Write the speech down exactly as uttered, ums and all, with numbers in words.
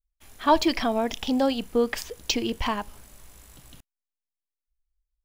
How to convert Kindle eBooks to E P U B.